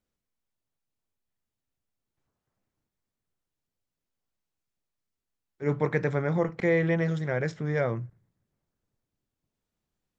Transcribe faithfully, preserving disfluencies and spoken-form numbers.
Pero porque te fue mejor que él en eso sin haber estudiado.